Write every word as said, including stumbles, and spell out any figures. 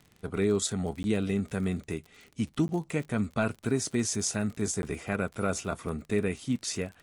hebreo se movía lentamente, y tuvo que acampar tres veces antes de dejar atrás la frontera egipcia,